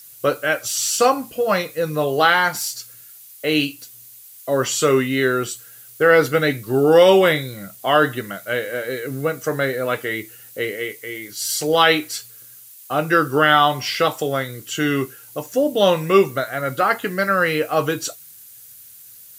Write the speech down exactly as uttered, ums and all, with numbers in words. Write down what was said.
But at some point in the last eight or so years, there has been a growing argument. It went from a like a a, a slight underground shuffling to a full-blown movement and a documentary of its